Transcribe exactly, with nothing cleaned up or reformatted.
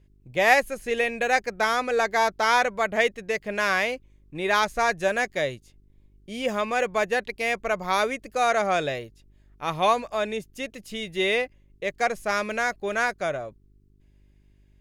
Gas सिलेंडरक दाम लगातार बढ़ैत देखनाइ निराशाजनक अछि। ई हमर बजटकेँ प्रभावित कऽ रहल अछि, आ हम अनिश्चित छी जे एकर सामना कोना करब।